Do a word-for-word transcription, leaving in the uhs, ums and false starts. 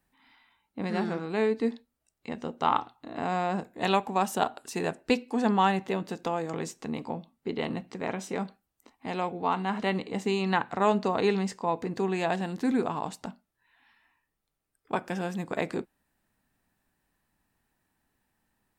Ja mitä mm. sieltä löytyi. Ja tota, äh, elokuvassa siitä pikkusen mainittiin, mutta se toi oli sitten niinku pidennetty versio elokuvaan nähden. Ja siinä Ron tuo ilmiskoopin tuliaisena Tylyahosta. Vaikka se olisi niinku Egypti.